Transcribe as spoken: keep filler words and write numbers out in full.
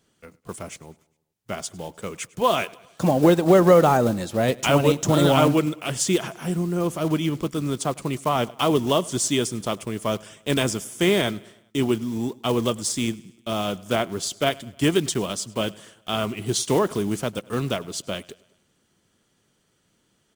a professional basketball coach. But come on, where the, where Rhode Island is, right? twenty, I would, twenty-one I wouldn't. I see. I, I don't know if I would even put them in the top twenty-five. I would love to see us in the top twenty-five. And as a fan, it would. I would love to see uh, that respect given to us. But um, historically, we've had to earn that respect.